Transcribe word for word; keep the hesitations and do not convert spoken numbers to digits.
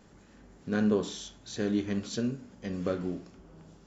Nandos Sally Hansen and Baggu